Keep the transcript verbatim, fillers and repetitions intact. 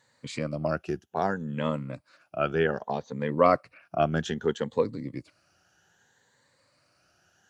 machine on the market, bar none. Uh, they are awesome. They rock. Uh, mention Coach Unplugged. They'll give you three.